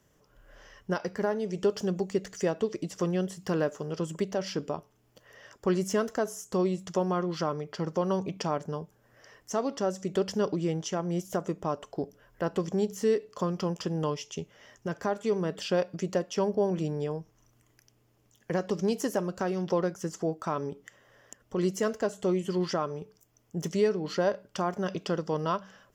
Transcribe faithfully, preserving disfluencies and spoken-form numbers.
Na ekranie widoczny bukiet kwiatów i dzwoniący telefon, rozbita szyba. Policjantka stoi z dwoma różami, czerwoną i czarną. Cały czas widoczne ujęcia miejsca wypadku. Ratownicy kończą czynności. Na kardiometrze widać ciągłą linię. Ratownicy zamykają worek ze zwłokami. Policjantka stoi z różami. Dwie róże, czarna i czerwona,